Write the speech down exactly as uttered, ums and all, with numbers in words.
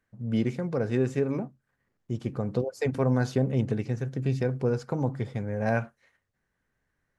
virgen, por así decirlo, y que con toda esa información e inteligencia artificial puedas como que generar